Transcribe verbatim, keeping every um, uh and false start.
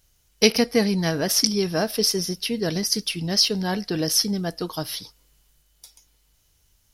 Ekaterina Vassilieva fait ses études à l'Institut national de la cinématographie.